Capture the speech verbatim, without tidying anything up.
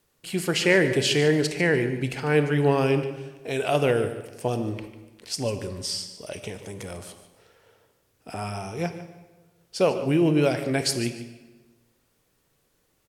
Thank you for sharing, because sharing is caring. Be kind, rewind, and other fun slogans I can't think of. Uh, yeah. So we will be back next week.